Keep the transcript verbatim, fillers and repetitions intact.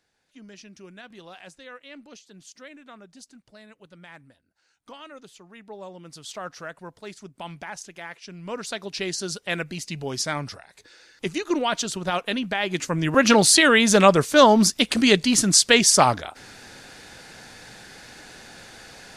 mission to a nebula as they are ambushed and stranded on a distant planet with the Madmen. Gone are the cerebral elements of Star Trek, replaced with bombastic action, motorcycle chases, and a Beastie Boys soundtrack. If you can watch this without any baggage from the original series and other films, it can be a decent space saga.